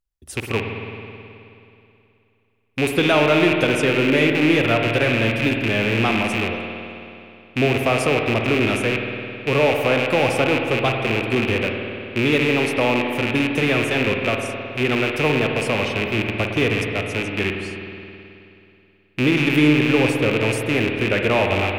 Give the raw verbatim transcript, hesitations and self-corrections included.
Så från. Moster Laura lutade sig över mig och Mera och drämde en knytnäve i mammas lår. Morfar sa åt dem att lugna sig och Rafael gasade upp för backen mot Guldheden. Ner genom stan, förbi treans ändåplats, genom den trånga passagen in till parkeringsplatsens grus. Mild vind blåste över de stenprydda gravarna